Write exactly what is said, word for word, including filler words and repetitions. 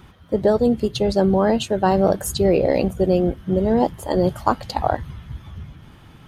The building features a Moorish Revival exterior including minarets and a clock tower.